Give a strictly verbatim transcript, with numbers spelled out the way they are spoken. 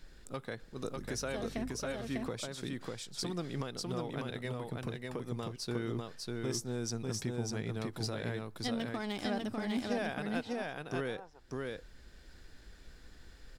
Okay. Well, okay. Because I have, okay. because I have okay. a few questions. I have a few questions. Some of them you might not Some know. Of them you might again know. We can put, again put, them, out to put them out to listeners and, listeners and people may you know because I know because I in the corner about the corner. Yeah, and yeah, and Brit, Brit.